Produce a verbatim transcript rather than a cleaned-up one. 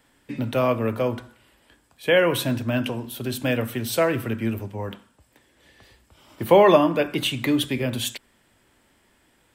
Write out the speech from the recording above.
a dog or a goat. Sarah was sentimental, so this made her feel sorry for the beautiful bird. Before long, that itchy goose began to stretch